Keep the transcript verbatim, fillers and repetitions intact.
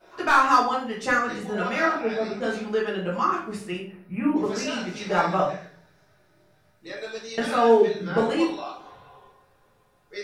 About how one of the challenges in America is that because you live in a democracy, you believe that you got to vote. And so, believe